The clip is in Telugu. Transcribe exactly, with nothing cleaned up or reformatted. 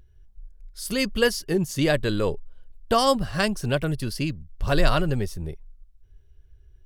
"స్లీప్లెస్ ఇన్ సియాటిల్" లో టామ్ హ్యాంక్స్ నటన చూసి భలే ఆనందమేసింది.